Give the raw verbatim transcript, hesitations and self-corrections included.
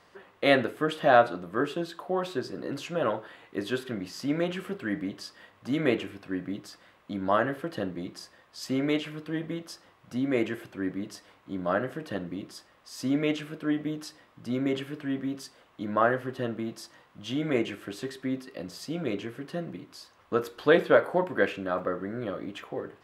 And the first halves of the verses, choruses, and instrumental is just going to be C major for three beats, D major for three beats, E minor for ten beats, C major for three beats, D major for three beats, E minor for ten beats, C major for three beats, D major for three beats, E minor for ten beats, G major for six beats, and C major for ten beats. Let's play through that chord progression now by ringing out each chord.